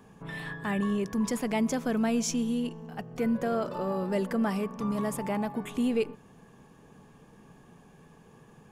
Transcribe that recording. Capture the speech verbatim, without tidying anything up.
आणि तुमच्या सगळ्यांच्या फरमाईशीही अत्यंत वेलकम आहेत. तुम्हाला सगळ्यांना कुठलीही वे